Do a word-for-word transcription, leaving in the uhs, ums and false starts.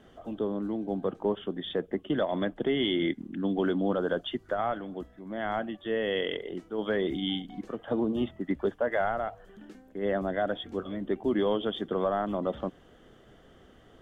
appunto lungo un percorso di sette chilometri lungo le mura della città, lungo il fiume Adige, dove i, i protagonisti di questa gara, che è una gara sicuramente curiosa, si troveranno ad affrontare